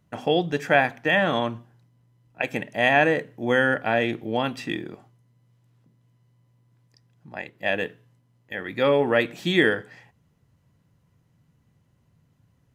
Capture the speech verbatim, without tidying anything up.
hold the track down, I can add it where I want to. I might add it, there we go, right here.